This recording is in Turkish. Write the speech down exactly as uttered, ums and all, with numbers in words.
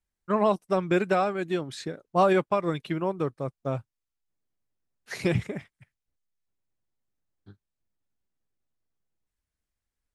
iki bin on altıdan beri devam ediyormuş ya. Aa, yok, pardon, iki bin on dört hatta.